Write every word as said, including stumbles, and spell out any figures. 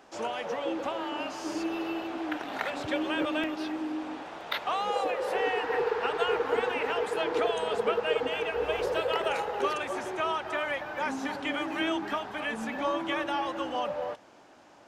Slide rule pass. This can level it. Oh, it's in! And that really helps the cause, but they need at least another. Well, it's a start, Derek. That's just given real confidence to go and get that other one.